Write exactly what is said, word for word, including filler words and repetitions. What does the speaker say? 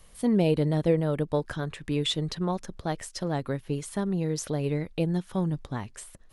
Edison made another notable contribution to multiplex telegraphy some years later in the phonoplex.